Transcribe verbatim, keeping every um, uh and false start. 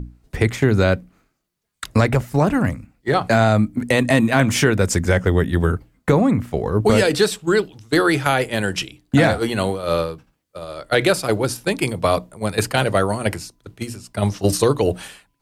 picture that like a fluttering. Yeah. Um, and, and I'm sure that's exactly what you were going for. But... Well, yeah, just real, very high energy. Yeah. Uh, you know, uh, uh, I guess I was thinking about when it's kind of ironic. It's, the pieces come full circle.